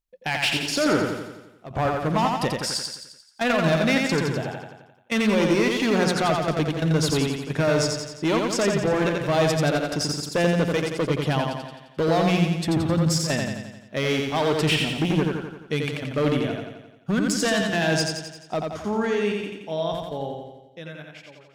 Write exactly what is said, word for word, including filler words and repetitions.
actually serve, apart from optics? I don't have an answer to that. Anyway, the issue has cropped up again this week because the Oversight Board advised Meta to suspend the Facebook account belonging to Hun Sen, a politician leader in Cambodia. Hun Sen has a pretty awful international